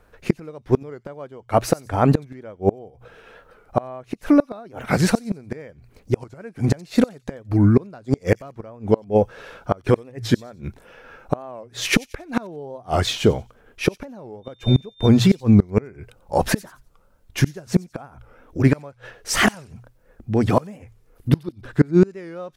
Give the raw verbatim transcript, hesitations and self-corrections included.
히틀러가 분노를 했다고 하죠. 값싼 감정주의라고. 아, 히틀러가 여러 가지 설이 있는데 여자를 굉장히 싫어했대. 물론 나중에 에바 브라운과 뭐 아, 결혼을 했지만 아, 쇼펜하우어 아시죠? 쇼펜하우어가 종족 번식의 본능을 없애자 주의지 않습니까? 우리가 뭐 사랑, 뭐 연애, 누군 그대 옆